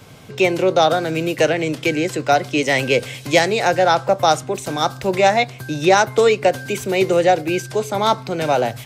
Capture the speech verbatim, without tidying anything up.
केंद्रों द्वारा नवीनीकरण इनके लिए स्वीकार किए जाएंगे। यानी अगर आपका पासपोर्ट समाप्त हो गया है या तो इकतीस मई दो हज़ार बीस को समाप्त होने वाला है,